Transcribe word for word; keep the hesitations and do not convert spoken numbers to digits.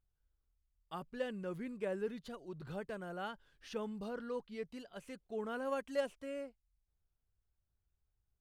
आपल्या नवीन गॅलरीच्या उद्घाटनाला शंभर लोक येतील असे कोणाला वाटले असते?